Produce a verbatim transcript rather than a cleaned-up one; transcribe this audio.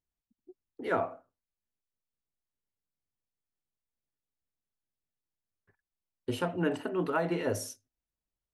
Ja, ich habe einen Nintendo drei D S.